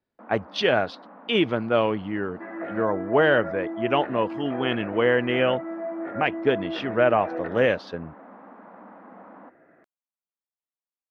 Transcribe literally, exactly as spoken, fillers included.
I just even though you're you're aware of it, you don't know who, when, and where, Neil. My goodness, you read off the list, and